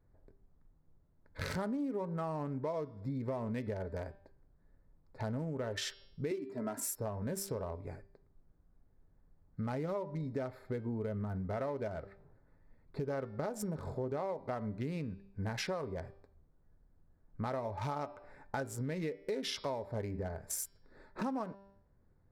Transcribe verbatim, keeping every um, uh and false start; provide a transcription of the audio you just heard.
خمیر و نان با دیوانه گردد، تنورش بیت مستانه سراید. میا بی دف به گور من برادر، که در بزم خدا غمگین نشاید. مرا حق از می عشق آفریده است، همان